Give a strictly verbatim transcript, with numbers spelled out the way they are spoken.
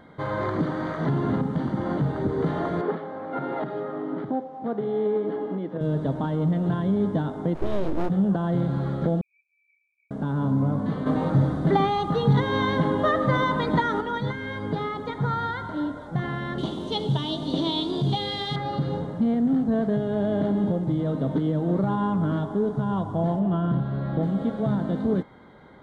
พบพอดีนี่เธอจะไปแห่งไหนจะไปเที่ยววันใดผมตามแล้วแปลกจริงเออเพราะเธอเป็นต้องนวลล้านอยากจะขอติดตามฉันไปที่แห่งใดเห็นเธอเดินคนเดียวจะเปลี่ยวราหาซื้อข้าวของมาผมคิดว่าจะช่วย